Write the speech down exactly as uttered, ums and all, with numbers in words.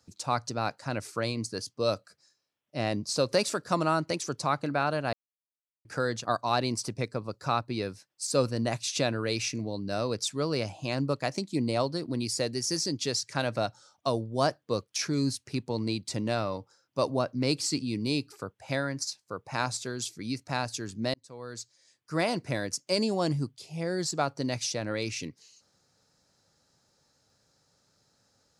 We've talked about kind of frames this book. And so thanks for coming on. Thanks for talking about it. I encourage our audience to pick up a copy of So the Next Generation Will Know. It's really a handbook. I think you nailed it when you said this isn't just kind of a, a what book, truths people need to know, but what makes it unique for parents, for pastors, for youth pastors, mentors, grandparents, anyone who cares about the next generation.